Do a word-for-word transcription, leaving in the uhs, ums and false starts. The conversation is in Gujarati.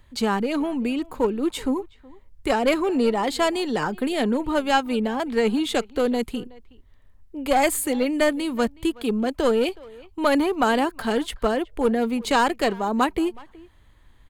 જ્યારે હું બિલ ખોલું છું, ત્યારે હું નિરાશાની લાગણી અનુભવ્યા વિના રહી શકતો નથી. ગેસ સિલિન્ડરની વધતી કિંમતોએ મને મારા ખર્ચ પર પુનઃવિચાર કરવા માટે